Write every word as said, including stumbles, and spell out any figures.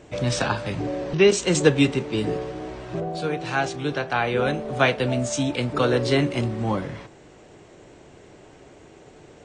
niya sa akin. This is the beauty pill. So it has glutathione, vitamin C, and collagen, and more.